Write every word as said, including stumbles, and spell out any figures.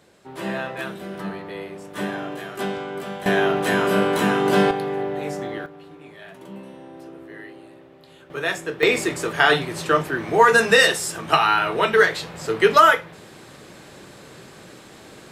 Down, down, three days, down, down, down, down, down. Basically, we are repeating that to the very end. But that's the basics of how you can strum through more than this by One Direction. So good luck!